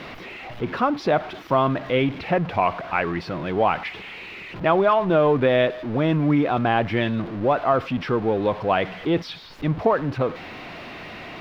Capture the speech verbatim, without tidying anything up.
A concept from a TED Talk I recently watched. Now, we all know that when we imagine what our future will look like, it's important to